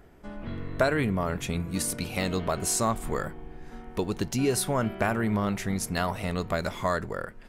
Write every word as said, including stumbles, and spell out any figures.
Battery monitoring used to be handled by the software, but with the D S one, battery monitoring is now handled by the hardware,